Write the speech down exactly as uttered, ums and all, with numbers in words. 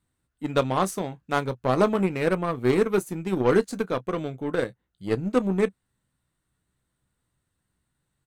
இந்த மாசம் நாங்க பல மணி நேரமா வேர்வை சிந்தி உழைச்சதுக்கு அப்புறமும் கூட எந்த முன்னேற்ற